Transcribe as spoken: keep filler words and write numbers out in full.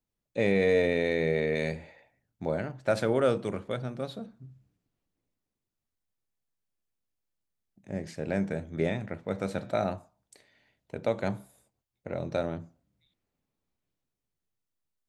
Eh, bueno, ¿estás seguro de tu respuesta entonces? Excelente, bien, respuesta acertada. Te toca preguntarme.